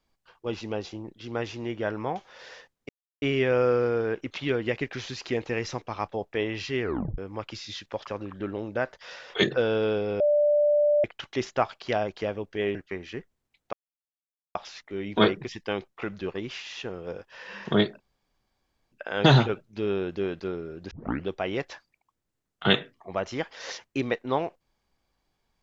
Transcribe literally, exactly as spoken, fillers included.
Ouais, j'imagine, j'imagine également. Et, euh, et puis, euh, il y a quelque chose qui est intéressant par rapport au P S G, euh, euh, moi qui suis supporter de, de longue date, Oui, euh, avec toutes les stars qu'il y a, qu'il y avait au P S G, parce qu'ils oui, voyaient que c'était un club de riches, euh, oui. un club de, de, de, de, de paillettes, Oui, on va dire. Et maintenant,